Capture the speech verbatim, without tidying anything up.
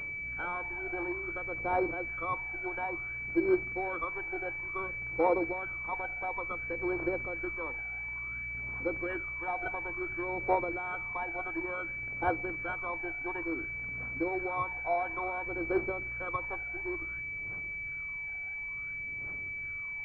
I do believe that the time has come to unite these four hundred million people for the one common purpose of settling their condition. The great problem of the Negro for the last five hundred years has been that of this unity. No one or no organization ever succeeded